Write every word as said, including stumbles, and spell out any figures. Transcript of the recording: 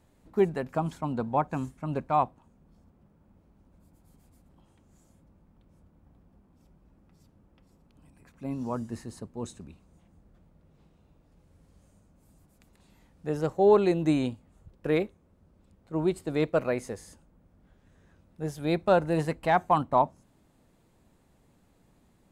liquid that comes from the bottom from the top I will explain what this is supposed to be. There is a hole in the tray through which the vapor rises. This vapor, there is a cap on top,